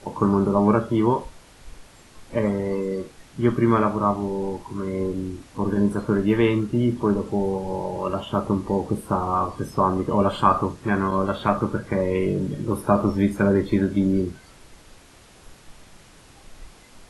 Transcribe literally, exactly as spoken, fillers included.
o col mondo lavorativo. Eh, io prima lavoravo come organizzatore di eventi, poi dopo ho lasciato un po' questa, questo ambito, ho lasciato, mi hanno lasciato perché lo Stato svizzero ha deciso di